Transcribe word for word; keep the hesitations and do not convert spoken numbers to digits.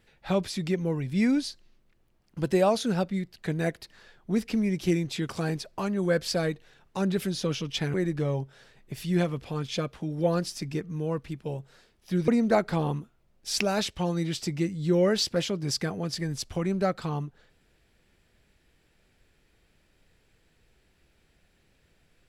helps you get more reviews, but they also help you connect with communicating to your clients on your website, on different social channels. Way to go if you have a pawn shop who wants to get more people through podium.com slash pawn leaders to get your special discount. Once again, it's podium.com